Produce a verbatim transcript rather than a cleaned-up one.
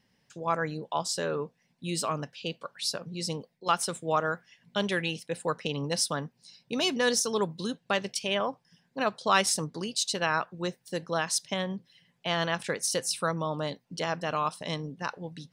water you also use on the paper. So I'm using lots of water underneath before painting this one. You may have noticed a little bloop by the tail. I'm going to apply some bleach to that with the glass pen, and after it sits for a moment, dab that off, and that will be